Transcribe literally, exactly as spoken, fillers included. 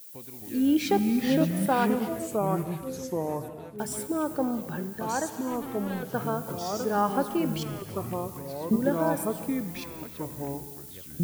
अस्माकं भण्डारतः ग्राहकेभ्यः